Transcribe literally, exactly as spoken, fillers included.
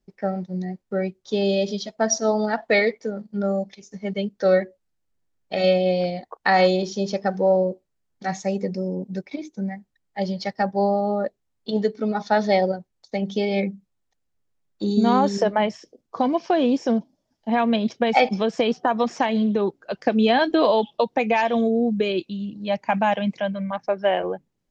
ficando, né? Porque a gente já passou um aperto no Cristo Redentor. É, aí a gente acabou, na saída do, do Cristo, né? A gente acabou indo para uma favela, sem querer. Nossa, E mas como foi isso? Realmente, mas é, vocês estavam saindo caminhando ou, ou pegaram o Uber e, e acabaram entrando numa favela?